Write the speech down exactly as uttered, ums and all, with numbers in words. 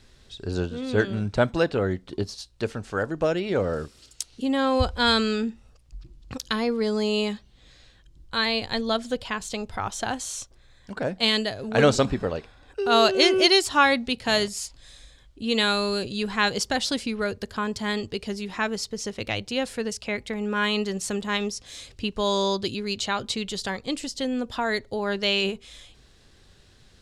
Is it a mm. certain template, or it's different for everybody, or? You know, um, I really, I I love the casting process. Okay. And when, I know some people are like, mm. oh, it, it is hard because, you know, you have, especially if you wrote the content, because you have a specific idea for this character in mind, and sometimes people that you reach out to just aren't interested in the part, or they